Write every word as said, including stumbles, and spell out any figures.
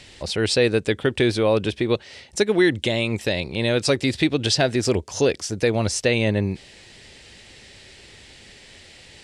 I'll sort of say that the cryptozoologist people, it's like a weird gang thing. You know, it's like these people just have these little cliques that they want to stay in, and